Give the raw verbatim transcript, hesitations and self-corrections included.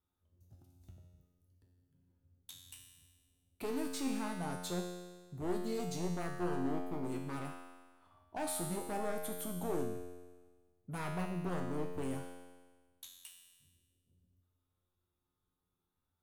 Kelechi Iheanacho bụ onye eji ịgba bọọlụ ụkwụ wee mara. Ọ sonyekwara ọtụtụ goolu na-agba bọọlụ ụkwụ ya.